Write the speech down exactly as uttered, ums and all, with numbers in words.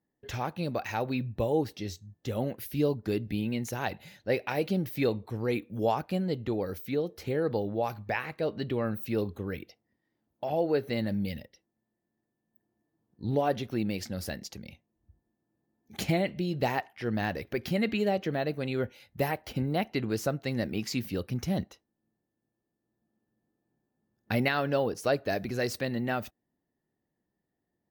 talking about how we both just don't feel good being inside. Like, I can feel great, walk in the door, feel terrible, walk back out the door and feel great, all within a minute. Logically makes no sense to me. Can't be that dramatic. But can it be that dramatic when you are that connected with something that makes you feel content? I now know it's like that because I spend enough